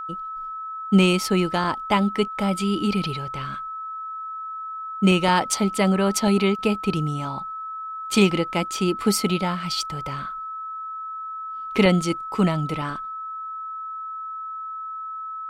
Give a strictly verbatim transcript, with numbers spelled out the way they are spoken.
내 소유가 땅끝까지 이르리로다. 내가 철장으로 저희를 깨뜨리며 질그릇같이 부수리라 하시도다. 그런즉 군왕들아,